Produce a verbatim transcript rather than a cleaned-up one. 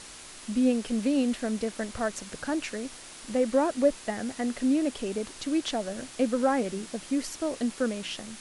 Being convened from different parts of the country, they brought with them and communicated to each other a variety of useful information.